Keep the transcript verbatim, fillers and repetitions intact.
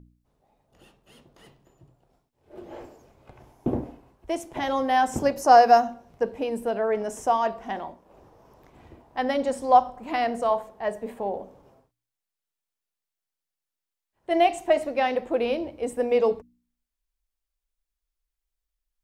This panel now slips over the pins that are in the side panel, and then just lock the cams off as before. The next piece we're going to put in is the middle.